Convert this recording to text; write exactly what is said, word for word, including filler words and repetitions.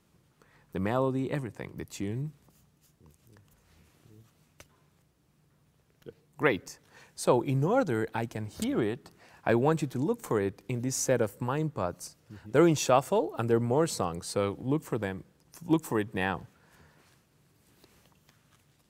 The melody, everything, the tune. Great. So in order I can hear it, I want you to look for it in this set of MindPods. Mm-hmm. They're in shuffle and there are more songs, so look for them. Look for it now.